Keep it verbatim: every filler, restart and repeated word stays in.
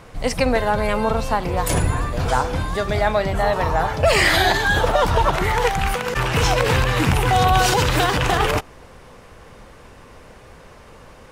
Es que en verdad me llamo Rosalía. ¿Verdad? Yo me llamo Elena de verdad.